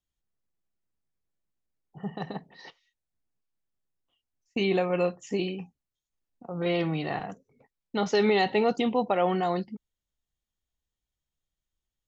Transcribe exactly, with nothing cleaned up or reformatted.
Sí, la verdad, sí. A ver, mira. No sé, mira, tengo tiempo para una última.